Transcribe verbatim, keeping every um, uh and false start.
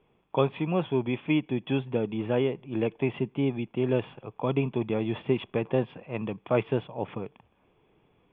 Consumers will be free to choose the desired electricity retailers according to their usage patterns and the prices offered